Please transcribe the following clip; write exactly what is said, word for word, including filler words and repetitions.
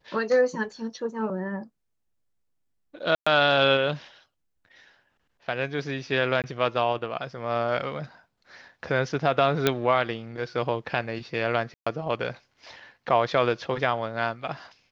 我就是想听抽象文案。呃，反正就是一些乱七八糟的吧，什么可能是他当时五二零的时候看的一些乱七八糟的搞笑的抽象文案吧。